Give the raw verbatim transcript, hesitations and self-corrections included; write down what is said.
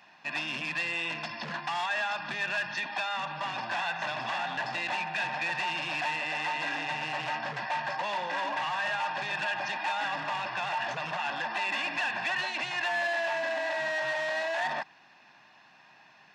रे आया बिरज का बाका संभाल तेरी गगरी रे, ओ आया बिरज का बाका संभाल तेरी गगरी रे।